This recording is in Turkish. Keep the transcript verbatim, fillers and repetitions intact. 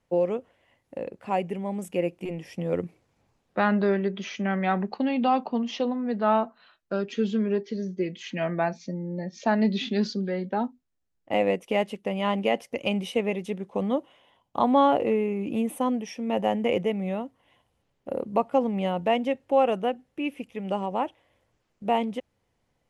doğru e, kaydırmamız gerektiğini düşünüyorum. Ben de öyle düşünüyorum. Ya bu konuyu daha konuşalım ve daha e, çözüm üretiriz diye düşünüyorum ben seninle. Sen ne düşünüyorsun Beyda? Evet, gerçekten yani gerçekten endişe verici bir konu ama e, insan düşünmeden de edemiyor. E, bakalım ya, bence bu arada bir fikrim daha var. Bence